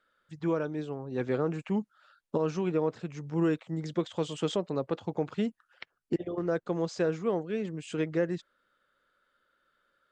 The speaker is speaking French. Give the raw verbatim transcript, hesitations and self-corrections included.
vidéo à la maison. Il n'y avait rien du tout. Un jour, il est rentré du boulot avec une Xbox trois cent soixante, on n'a pas trop compris. Et on a commencé à jouer. En vrai, je me suis régalé.